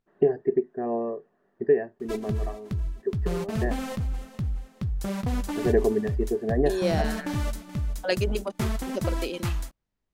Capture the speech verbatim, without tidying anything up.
ya tipikal itu ya minuman orang Jogja ada ada kombinasi itu sengaja. Iya. Apalagi di musim seperti ini.